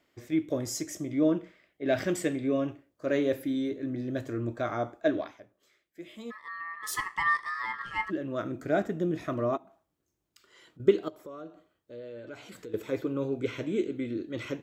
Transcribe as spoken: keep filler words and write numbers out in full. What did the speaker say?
ثلاثة فاصلة ستة مليون إلى خمسة مليون كرية في المليمتر المكعب الواحد. في حين الأنواع من كرات الدم الحمراء بالأطفال راح يختلف، حيث أنه بحديث من حد